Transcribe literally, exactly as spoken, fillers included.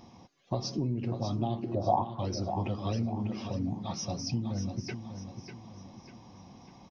Fast unmittelbar nach ihrer Abreise wurde Raimund von Assassinen getötet.